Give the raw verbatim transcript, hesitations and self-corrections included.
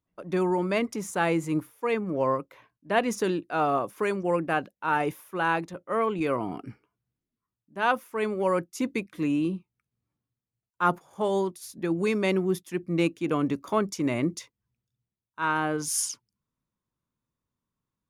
the romanticizing framework, that is a uh, framework that I flagged earlier on. That framework typically upholds the women who strip naked on the continent as